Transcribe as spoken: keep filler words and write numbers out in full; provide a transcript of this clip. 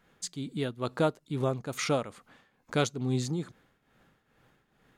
и адвокат Иван Ковшаров. Каждому из них